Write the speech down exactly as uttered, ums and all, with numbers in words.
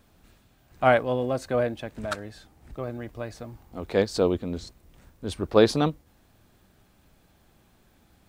All right, well, let's go ahead and check the batteries. Go ahead and replace them. Okay, so we can just, just replacing them?